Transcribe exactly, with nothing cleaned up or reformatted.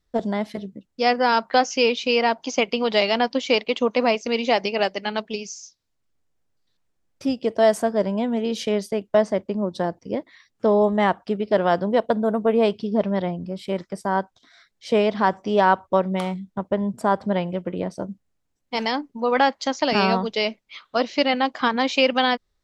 करना है फिर भी। यार तो आपका शे, शेर आपकी सेटिंग हो जाएगा ना, तो शेर के छोटे भाई से मेरी शादी करा देना ना प्लीज। ठीक है, तो ऐसा करेंगे, मेरी शेर से एक बार सेटिंग हो जाती है तो मैं आपकी भी करवा दूंगी। अपन दोनों बढ़िया एक ही घर में रहेंगे शेर के साथ। शेर, हाथी, आप और मैं, अपन साथ में रहेंगे बढ़िया सब। है ना, वो बड़ा अच्छा सा लगेगा हाँ। मुझे। और फिर है ना, खाना शेर बना